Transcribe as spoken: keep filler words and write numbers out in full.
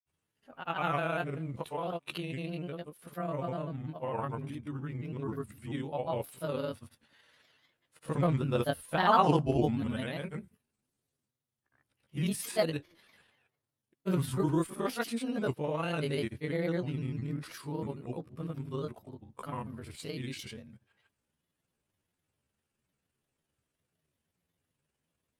I'm talking from, or I'm reading a review off of, from the Fallible Man. He said, it was refreshing to find a fairly neutral and open political conversation.